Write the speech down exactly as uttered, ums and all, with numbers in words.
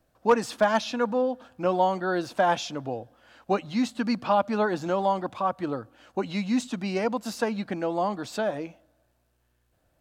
What is fashionable no longer is fashionable. What used to be popular is no longer popular. What you used to be able to say, you can no longer say.